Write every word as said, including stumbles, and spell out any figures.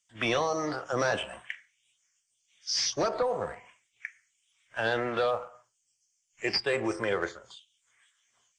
beyond imagining, swept over me. And uh, it stayed with me ever since.